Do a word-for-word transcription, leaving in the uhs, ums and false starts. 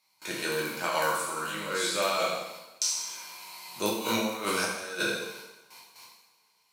particularly power for you is uh, the